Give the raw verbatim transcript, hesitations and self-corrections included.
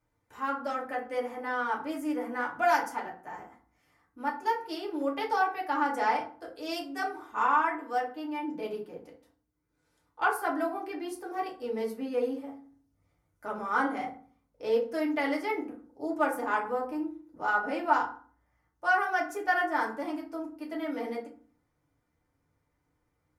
भाग दौड़ करते रहना, बिजी रहना बड़ा अच्छा लगता है। मतलब कि मोटे तौर पे कहा जाए तो एकदम हार्ड वर्किंग एंड डेडिकेटेड। और सब लोगों के बीच तुम्हारी इमेज भी यही है। कमाल है, एक तो इंटेलिजेंट, ऊपर से हार्ड वर्किंग, वाह भाई वाह। पर हम अच्छी तरह जानते हैं कि तुम कितने मेहनती